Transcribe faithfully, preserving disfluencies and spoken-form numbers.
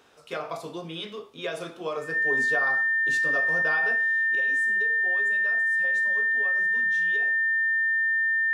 que ela passou dormindo e às oito horas depois já estando acordada. E aí sim, depois ainda restam oito horas do dia